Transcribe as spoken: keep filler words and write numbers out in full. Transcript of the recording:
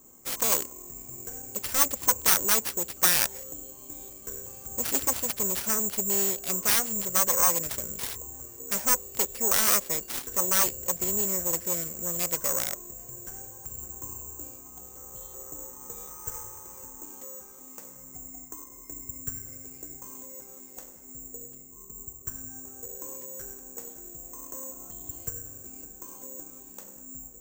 Hey, it's hard to flip that light switch back. This ecosystem is home to me and thousands of other organisms. I hope that through our efforts, the light of the Indian River Lagoon will never go out.